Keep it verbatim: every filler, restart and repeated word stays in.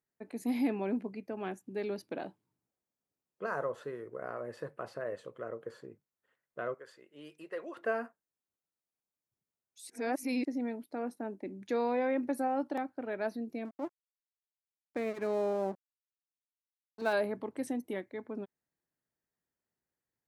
para que se demore un poquito más de lo esperado. Claro, sí, a veces pasa eso, claro que sí, claro que sí. ¿Y, y te gusta? Sí, sí, sí me gusta bastante. Yo ya había empezado otra carrera hace un tiempo, pero la dejé porque sentía que pues no